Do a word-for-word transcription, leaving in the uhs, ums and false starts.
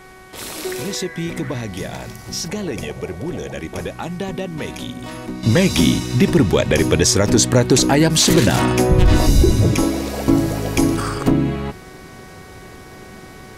Resepi kebahagiaan, segalanya bermula daripada anda dan Maggi. Maggi diperbuat daripada seratus peratus ayam sebenar.